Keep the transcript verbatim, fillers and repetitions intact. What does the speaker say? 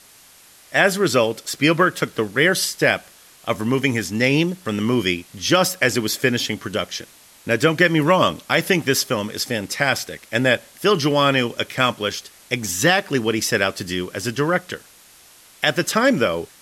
As a result, Spielberg took the rare step of removing his name from the movie just as it was finishing production. Now, don't get me wrong. I think this film is fantastic and that Phil Joannou accomplished exactly what he set out to do as a director. At the time, though,